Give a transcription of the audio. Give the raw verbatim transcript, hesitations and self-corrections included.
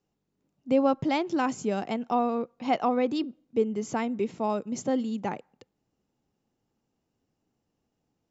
they were planned last year and all had already been designed before Mister Lee died